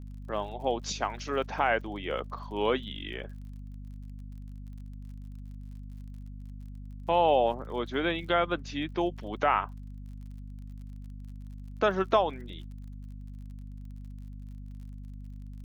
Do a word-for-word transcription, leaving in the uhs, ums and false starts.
然后强势的态度也可以。哦，我觉得应该问题都不大。但是到你